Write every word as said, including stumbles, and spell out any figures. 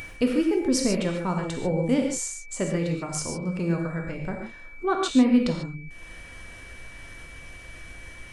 "If we can persuade your father to all this," said Lady Russell, looking over her paper, "much may be done."